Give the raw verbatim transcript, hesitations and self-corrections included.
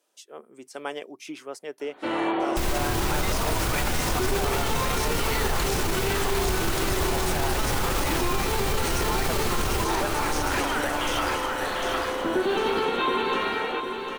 víceméně učíš vlastně ty